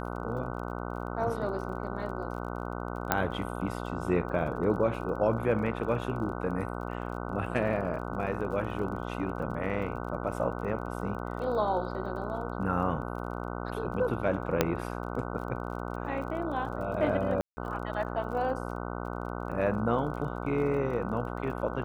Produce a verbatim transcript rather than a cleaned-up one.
Qual o jogo assim que você mais gosta? Ah, difícil dizer, cara. Eu gosto, obviamente eu gosto de luta, né? Mas, mas eu gosto de jogo de tiro também, pra passar o tempo, assim. E LOL, você joga LOL? Não, sou muito velho pra isso. Ai, sei lá. É... The Last of Us? É, não porque, não porque falta